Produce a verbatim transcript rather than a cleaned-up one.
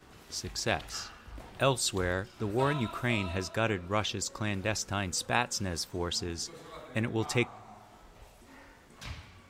Success. Elsewhere, the war in Ukraine has gutted Russia's clandestine Spetsnaz forces, and it will take